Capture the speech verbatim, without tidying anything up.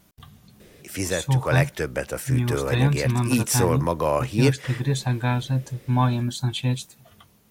Fizettük a legtöbbet a fűtőanyagért. Így szól maga a hír. W moim sąsiedztwie.